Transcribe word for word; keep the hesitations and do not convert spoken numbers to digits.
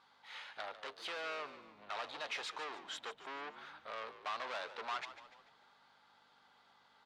Teď naladí na českou stopu pánové Tomáš